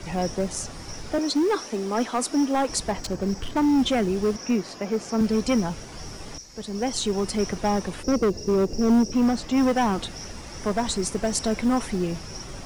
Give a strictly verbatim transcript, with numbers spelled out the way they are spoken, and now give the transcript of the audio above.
heard this. There is nothing my husband likes better than plum jelly with goose for his Sunday dinner. But unless you will take a bag of feathers for your pins, he must do without, for that is the best I can offer you.